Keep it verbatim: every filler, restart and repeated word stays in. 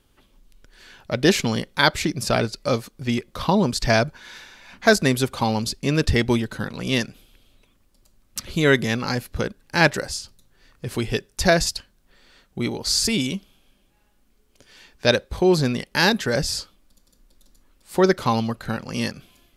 Additionally, AppSheet inside of the Columns tab has names of columns in the table you're currently in. Here again, I've put address. If we hit test, we will see that it pulls in the address for the column we're currently in.